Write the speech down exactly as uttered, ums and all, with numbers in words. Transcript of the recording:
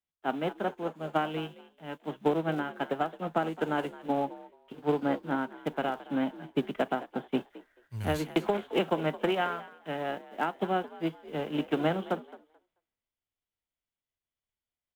τα μέτρα που έχουμε βάλει, πώς μπορούμε να κατεβάσουμε πάλι τον αριθμό και μπορούμε να ξεπεράσουμε αυτή την κατάσταση. Ναι. Δυστυχώς έχουμε τρία άτομα ηλικιωμένους